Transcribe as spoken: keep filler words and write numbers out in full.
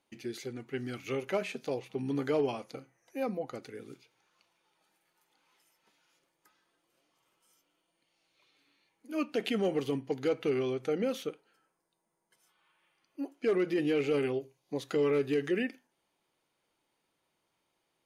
Если, например, Джарка считал, что многовато, я мог отрезать. Вот таким образом подготовил это мясо. Ну, первый день я жарил на сковороде гриль.